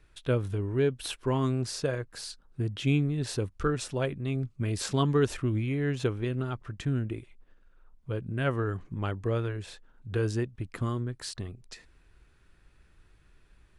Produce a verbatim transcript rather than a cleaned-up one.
Of the rib-sprung sex, the genius of purse lightning may slumber through years of inopportunity, but never, my brothers, does it become extinct.